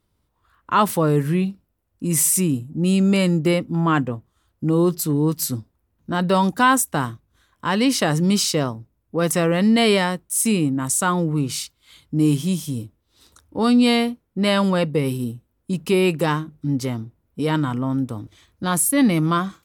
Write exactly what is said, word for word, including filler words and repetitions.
afọ iri isii n'ime nde mmadụ n'otu otu. Na Doncaster, Alicia Mitchell wetara nne ya tii na sandwich n'ehihie, onye na-enwebeghị ike ịga njem ya na London. Na sinima